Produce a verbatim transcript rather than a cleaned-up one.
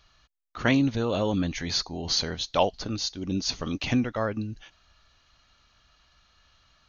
Craneville Elementary School serves Dalton students from kindergarten